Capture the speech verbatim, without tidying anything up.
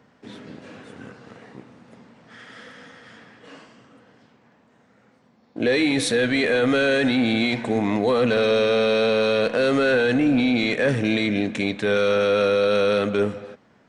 ليس بأمانيكم ولا أماني أهل الكتاب